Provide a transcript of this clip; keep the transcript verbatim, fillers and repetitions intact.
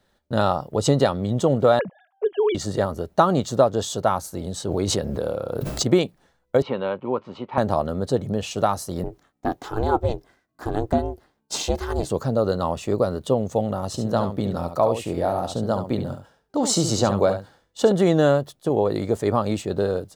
那我先讲民众端是这样子，当你知道这十大死因是危险的疾病，而且呢，如果仔细探讨，那么这里面十大死因，那糖尿病可能跟其他你所看到的脑血管的中风啦、心脏病啦、高血压啦、肾脏病啦，都息息相关。甚至于呢，这我有一个肥胖医学的